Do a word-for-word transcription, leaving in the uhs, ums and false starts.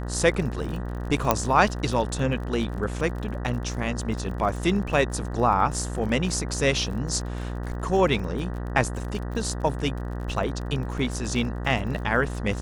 Secondly, because light is alternately reflected and transmitted by thin plates of glass for many successions, accordingly, as the thickness of the plate increases in an arithmetic